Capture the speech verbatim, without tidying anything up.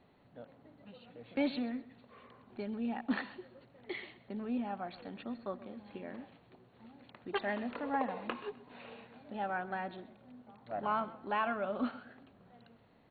Fisher. Then we have then we have our central focus here. We turn this around. We have our lag lateral